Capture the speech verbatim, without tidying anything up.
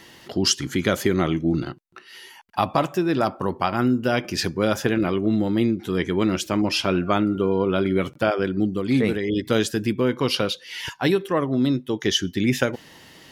justificación alguna. Aparte de la propaganda que se puede hacer en algún momento de que, bueno, estamos salvando la libertad del mundo libre sí. y todo este tipo de cosas, hay otro argumento que se utiliza